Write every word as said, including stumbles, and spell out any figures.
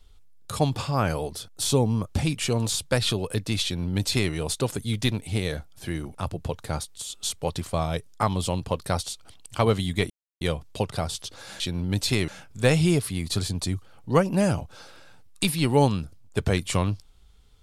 compiled some Patreon special edition material, stuff that you didn't hear through Apple Podcasts, Spotify, Amazon Podcasts, however you get your podcasts material. They're here for you to listen to right now. If you're on the Patreon,